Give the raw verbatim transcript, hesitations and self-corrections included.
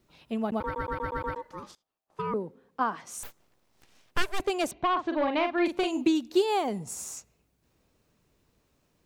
in what through us. Everything is possible and everything begins